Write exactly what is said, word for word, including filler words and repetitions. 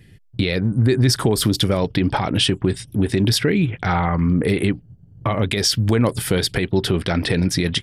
yeah, th- this course was developed in partnership with with industry. Um, it, it, I guess we're not the first people to have done tenancy edu-